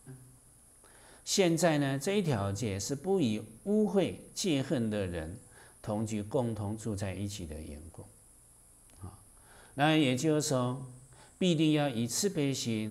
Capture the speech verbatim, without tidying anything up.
现在呢，这一条戒是不以污秽戒恨的人同居共同住在一起的缘故。啊，那也就是说，必定要以慈悲心